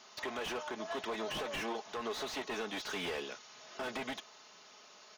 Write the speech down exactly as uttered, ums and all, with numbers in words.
majeurs que nous côtoyons chaque jour dans nos sociétés industrielles. Un début de